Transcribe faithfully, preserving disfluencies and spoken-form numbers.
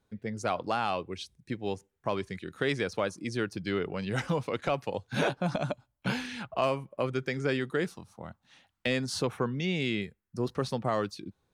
things out loud, which people probably think you're crazy. That's why it's easier to do it when you're with a couple of, of the things that you're grateful for. And so for me, those personal power to